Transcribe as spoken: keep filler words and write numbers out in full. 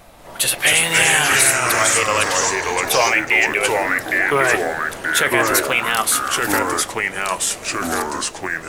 Just a pain in the ass. So I hate electrical. So I'll make Dan do it. Go ahead. Check out this clean house. Check out this clean house. Check out this clean